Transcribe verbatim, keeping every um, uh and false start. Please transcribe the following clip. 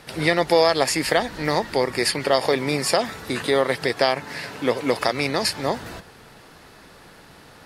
Yo no puedo dar la cifra, ¿no? Porque es un trabajo del MINSA y quiero respetar los, los caminos, ¿no?